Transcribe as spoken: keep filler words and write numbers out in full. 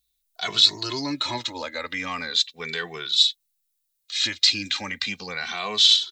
I was a little uncomfortable, I gotta be honest, when there was fifteen, twenty people in a house.